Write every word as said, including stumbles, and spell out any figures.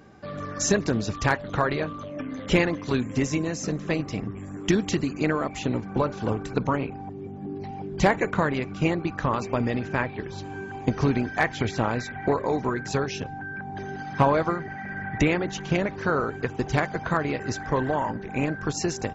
Symptoms of tachycardia can include dizziness and fainting due to the interruption of blood flow to the brain. Tachycardia can be caused by many factors, including exercise or overexertion. However, damage can occur if the tachycardia is prolonged and persistent.